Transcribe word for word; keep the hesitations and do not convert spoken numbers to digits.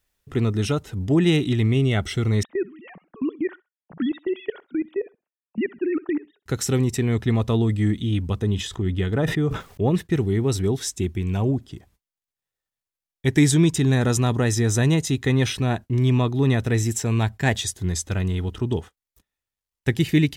принадлежат более или менее обширные как сравнительную климатологию и ботаническую географию, он впервые возвел в степень науки. Это изумительное разнообразие занятий, конечно, не могло не отразиться на качественной стороне его трудов. Таких великих